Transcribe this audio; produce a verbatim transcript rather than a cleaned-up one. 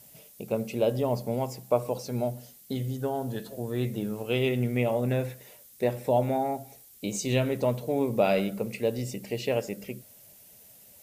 Et comme tu l'as dit, en ce moment, c'est pas forcément évident de trouver des vrais numéros neuf performants. Et si jamais tu en trouves, bah, et comme tu l'as dit, c'est très cher et c'est très